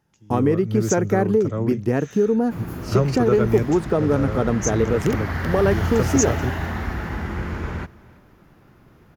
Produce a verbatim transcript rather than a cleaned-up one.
अमेरिकी सरकारले विद्यार्थीहरूमा शिक्षा ऋणको बोझ कम गर्न कदम चालेपछि मलाई खुसी लाग्यो।